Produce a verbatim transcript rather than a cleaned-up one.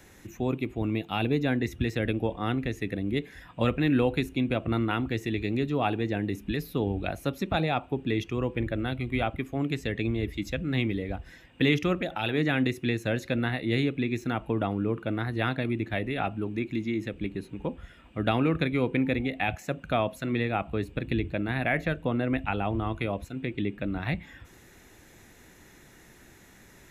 Four के phone में always on display setting को ऑन कैसे करेंगे और अपने लॉक स्क्रीन पे अपना नाम कैसे लिखेंगे जो ऑलवेज ऑन डिस्प्ले शो होगा। सबसे पहले आपको प्ले स्टोर ओपन करना है, क्योंकि आपके फ़ोन की सेटिंग में ये फीचर नहीं मिलेगा। प्ले स्टोर पे ऑलवेज ऑन डिस्प्ले सर्च करना है, यही एप्लीकेशन आपको डाउनलोड करना है। जहाँ का भी दिखाई दे आप लोग देख लीजिए इस एप्लीकेशन को, और डाउनलोड करके ओपन करेंगे। एक्सेप्ट का ऑप्शन मिलेगा, आपको इस पर क्लिक करना है। राइट साइड कॉर्नर में अलाउ नाउ के ऑप्शन पर क्लिक करना है।